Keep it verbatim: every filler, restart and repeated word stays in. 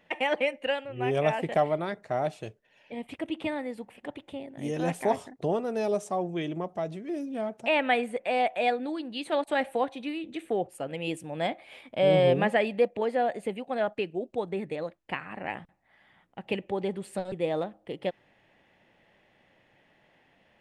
Ela entrando na E ela caixa. ficava na caixa. É, fica pequena, Nezuko, fica pequena. E Entra ela é na caixa. fortona, né? Ela salvou ele uma pá de vezes já, tá? É, mas é, é- no início ela só é forte de, de força, né mesmo, né? É, Uhum. mas aí depois, ela- você viu quando ela pegou o poder dela? Cara, aquele poder do sangue dela, que, que